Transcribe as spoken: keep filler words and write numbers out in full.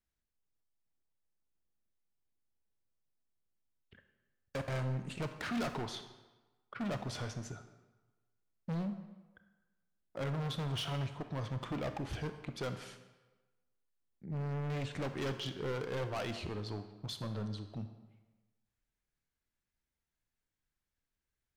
Ähm, ich glaube Kühlakkus. Kühlakkus heißen sie. Mhm. Also muss man wahrscheinlich gucken, was man Kühlakku gibt. Ja nee, ich glaube eher, äh, eher weich oder so muss man dann suchen.